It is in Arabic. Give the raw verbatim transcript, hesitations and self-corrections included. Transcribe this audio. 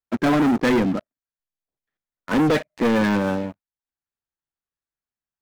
انت وانا متيم بقى. عندك آه